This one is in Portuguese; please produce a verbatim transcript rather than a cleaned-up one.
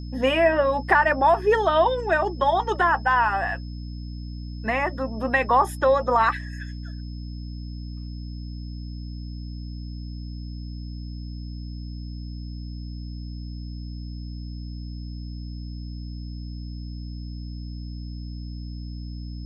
vê, o cara é mó vilão, é o dono da, da né, do, do negócio todo lá.